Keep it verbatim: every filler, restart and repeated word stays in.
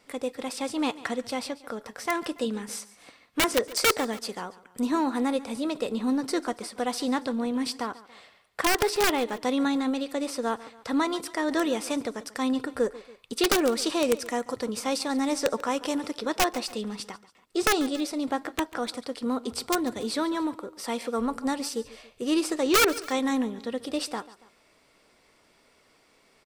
家で暮らし始め、カルチャーショックをたくさん受けています。まず、通貨が違う。日本を離れて初めて日本の通貨って素晴らしいなと思いました。カード支払いが当たり前のアメリカですが、たまに使うドルやセントが使いにくく、いちドルを紙幣で使うことに最初は慣れず、お会計の時バタバタしていました。以前イギリスにバックパッカーをした時もいちポンドが異常に重く、財布が重くなるし、イギリスがユーロ使えないのに驚きでした。